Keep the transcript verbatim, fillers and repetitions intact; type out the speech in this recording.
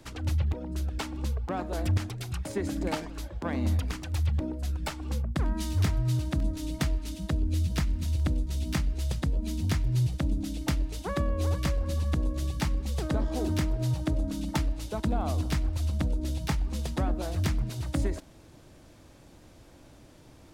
brother, sister, friend. The hope, the love, brother, sister.